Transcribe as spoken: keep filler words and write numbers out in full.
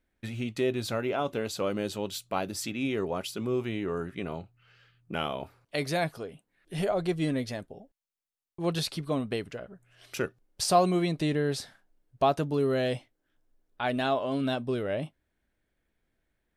he did is already out there, so I may as well just buy the C D or watch the movie or, you know, no. Exactly. Here, I'll give you an example. We'll just keep going with Baby Driver. Sure. Saw the movie in theaters, bought the Blu-ray. I now own that Blu-ray.